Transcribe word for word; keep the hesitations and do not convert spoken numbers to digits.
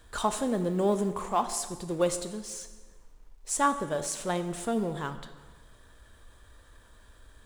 Coffin and the Northern Cross were to the west of us. South of us flamed Fomalhaut.